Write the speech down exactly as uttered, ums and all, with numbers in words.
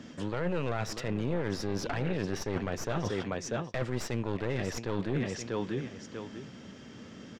learned in the last ten years is I needed to save myself. Save myself. Every single day I still do. I still do. I still do.